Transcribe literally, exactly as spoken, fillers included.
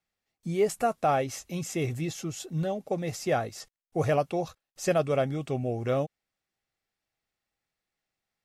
e estatais em serviços não comerciais. O relator, senador Hamilton Mourão,